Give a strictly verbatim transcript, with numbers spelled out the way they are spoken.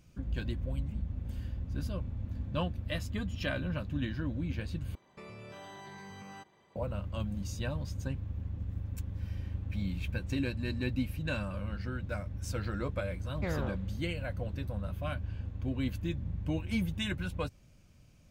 qui a des points de vie. C'est ça. Donc, est-ce qu'il y a du challenge dans tous les jeux? Oui, j'ai essayé de faire dans Omniscience, tu sais. Puis, tu sais, le, le, le défi dans un jeu, dans ce jeu-là, par exemple, c'est de bien raconter ton affaire pour éviter, pour éviter le plus possible